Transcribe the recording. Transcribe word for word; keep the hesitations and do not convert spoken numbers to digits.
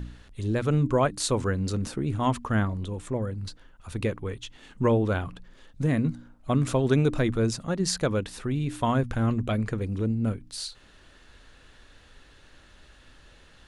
Eleven bright sovereigns and three half-crowns or florins, I forget which, rolled out. Then, unfolding the papers, I discovered three five-pound Bank of England notes.